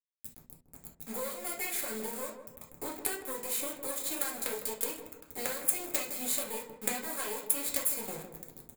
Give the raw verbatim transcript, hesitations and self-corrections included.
গোয়েন্দাদের সন্দেহ, উত্তর প্রদেশের পশ্চিমাঞ্চলটিকে লঞ্চিং প্যাড হিসেবে ব্যবহারের চেষ্টা ছিল।